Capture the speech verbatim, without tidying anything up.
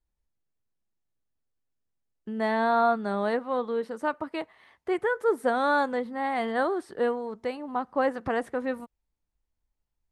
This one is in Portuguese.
Não, não, Evolution. Sabe porque tem tantos anos, né? Eu, eu tenho uma coisa, parece que eu vivo.